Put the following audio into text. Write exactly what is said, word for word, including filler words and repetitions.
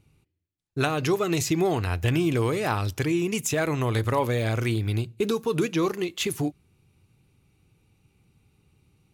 La giovane Simona, Danilo e altri iniziarono le prove a Rimini e dopo due giorni ci fu